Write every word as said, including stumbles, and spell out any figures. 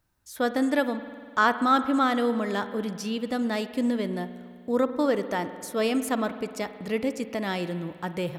സ്വതന്ത്രവും ആത്മാഭിമാനവുമുള്ള ഒരു ജീവിതം നയിക്കുന്നുവെന്ന് ഉറപ്പുവരുത്താൻ സ്വയം സമർപ്പിച്ച ദൃഢചിത്തനായിരുന്നു അദ്ദേഹം.